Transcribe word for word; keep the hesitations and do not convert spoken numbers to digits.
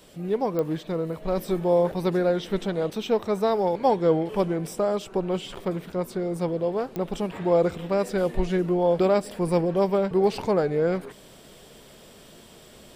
Nie mogę wyjść na rynek pracy, bo pozabierają świadczenia. Co się okazało, mogę podjąć staż, podnosić kwalifikacje zawodowe. Na początku była rekrutacja, a później było doradztwo zawodowe, było szkolenie.